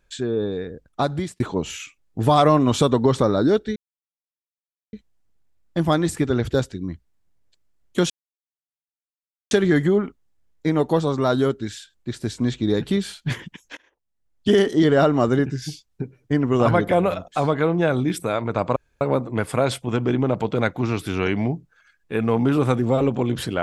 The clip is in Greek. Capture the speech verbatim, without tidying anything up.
ε, αντίστοιχος βαρώνος σαν τον Κώστα Λαλιώτη εμφανίστηκε τελευταία στιγμή. Και ο Σέργιο Γιούλ είναι ο Κώστας Λαλιώτης της χθεσινής Κυριακής και η Ρεάλ Μαδρίτης είναι πρωταθλήτρια. Άμα κάνω, άμα κάνω μια λίστα με τα πράγματα, με φράσεις που δεν περίμενα ποτέ να ακούσω στη ζωή μου, ε, νομίζω θα τη βάλω πολύ ψηλά.